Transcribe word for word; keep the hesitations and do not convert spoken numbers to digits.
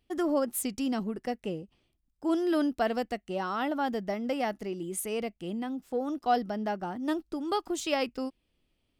ಕಳ್ದುಹೋದ್ ಸಿಟಿನ ಹುಡ್ಕಕ್ಕೆ ಕುನ್-ಲುನ್ ಪರ್ವತಕ್ಕೆ ಆಳವಾದ ದಂಡಯಾತ್ರೆಲಿ ಸೇರಕ್ಕೆ ನಂಗ್ ಫೋನ್ ಕಾಲ್ ಬಂದಾಗ ನಂಗ್ ತುಂಬಾ ಖುಷಿ ಆಯ್ತು.